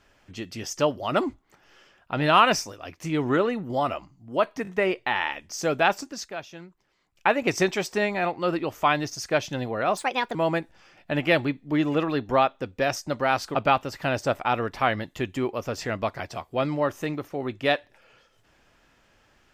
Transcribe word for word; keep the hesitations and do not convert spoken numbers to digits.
Do you, do you still want him? I mean, honestly, like, do you really want him? What did they add? So that's the discussion. I think it's interesting. I don't know that you'll find this discussion anywhere else right now at the moment. And again, we we literally brought the best Nebraska about this kind of stuff out of retirement to do it with us here on Buckeye Talk. One more thing before we get